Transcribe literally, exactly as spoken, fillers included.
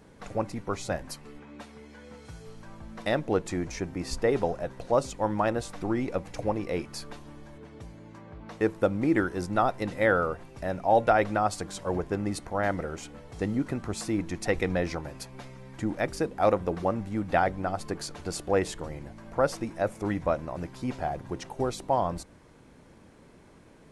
twenty percent. Amplitude should be stable at plus or minus three of twenty-eight. If the meter is not in error and all diagnostics are within these parameters, then you can proceed to take a measurement. To exit out of the OneView Diagnostics display screen, press the F three button on the keypad, which corresponds